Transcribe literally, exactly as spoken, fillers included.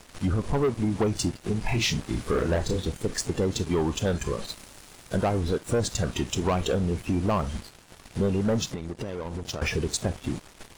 You have probably waited impatiently for a letter to fix the date of your return to us, and I was at first tempted to write only a few lines, merely mentioning the day on which I should expect you,